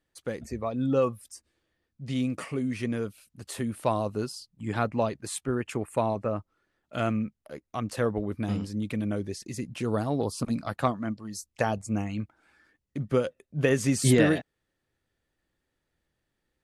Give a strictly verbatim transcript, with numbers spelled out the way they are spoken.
perspective, I loved the inclusion of the two fathers. You had like the spiritual father. Um, I'm terrible with names, mm. and you're going to know this. Is it Jarrell or something? I can't remember his dad's name, but there's his spirit. Yeah.